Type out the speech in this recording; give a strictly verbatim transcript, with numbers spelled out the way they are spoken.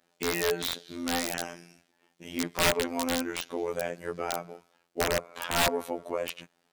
is man? You probably want to underscore that in your Bible. What a powerful question.